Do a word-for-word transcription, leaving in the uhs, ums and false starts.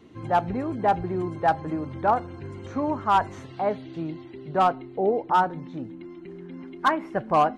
w w w dot true hearts s g dot org. I support